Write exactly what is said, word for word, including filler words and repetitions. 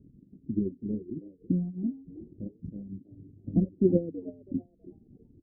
with me. Yeah. And, um, and if you were